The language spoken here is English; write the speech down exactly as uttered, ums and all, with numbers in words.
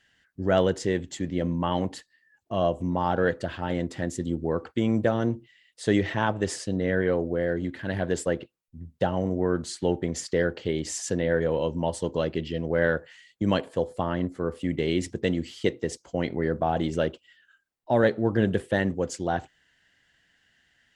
relative to the amount of moderate to high intensity work being done. So you have this scenario where you kind of have this like downward sloping staircase scenario of muscle glycogen, where you might feel fine for a few days, but then you hit this point where your body's like, all right, we're going to defend what's left